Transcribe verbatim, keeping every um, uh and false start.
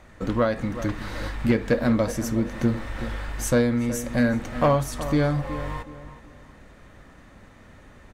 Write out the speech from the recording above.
writing to get the embassies with the Siamese and Austria.